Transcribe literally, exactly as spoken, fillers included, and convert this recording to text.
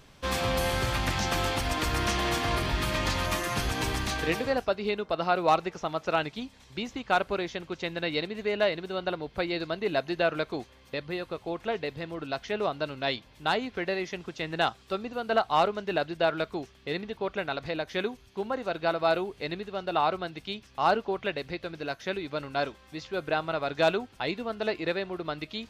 రెండు వేల పదిహేను పదహారు ఆర్థిక సంవత్సరానికి బీసీ కార్పొరేషన్ కు చెందిన ఎనిమిది వేల ఎనిమిది వందల ముప్పై ఐదు మంది లబ్ధిదారులకు డెబ్బై ఒక్క కోట్ల డెబ్బై మూడు లక్షలు అందనున్నాయి. నాయి ఫెడరేషన్ కు చెందిన తొమ్మిది వందల ఆరు మంది లబ్ధిదారులకు ఎనిమిది కోట్ల నలభై లక్షలు, కుమ్మరి వర్గాల వారు ఎనిమిది వందల ఆరు మందికి ఆరు కోట్ల డెబ్బై తొమ్మిది లక్షలు ఇవ్వనున్నారు. విశ్వ బ్రాహ్మణ వర్గాలు ఐదు వందల ఇరవై మూడు మందికి